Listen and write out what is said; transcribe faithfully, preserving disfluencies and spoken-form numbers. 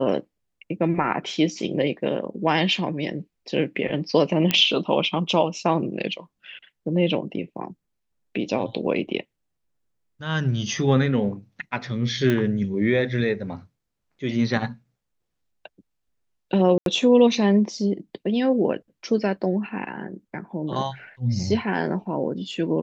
呃一个马蹄形的一个弯上面，就是别人坐在那石头上照相的那种，就那种地方比较哦，多一点。那你去过那种大城市，纽约之类的吗？旧金山？呃，我去过洛杉矶，因为我住在东海岸，然后呢，哦，东西海岸的话，我就去过